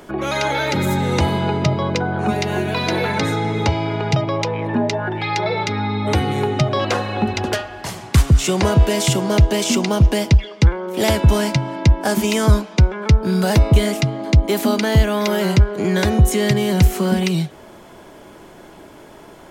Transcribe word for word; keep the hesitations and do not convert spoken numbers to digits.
Show my best, show my best, show my best. Flyboy, avion, baguette. Des fois, mais non, ouais, n'en tiens ni à folie.